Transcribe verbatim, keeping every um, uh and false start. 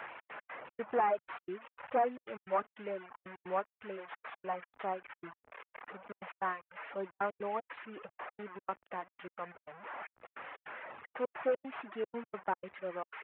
Replied he, tell me in what limb and in what place shall I strike thee with my fangs, for thou knowest she exceed not that recompense. So saying, she gave him a bite whereof